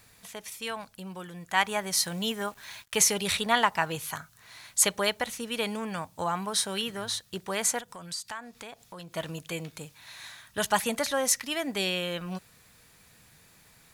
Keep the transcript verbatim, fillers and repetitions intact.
percepción involuntaria de sonido que se origina en la cabeza. Se puede percibir en uno o ambos oídos y puede ser constante o intermitente. Los pacientes lo describen de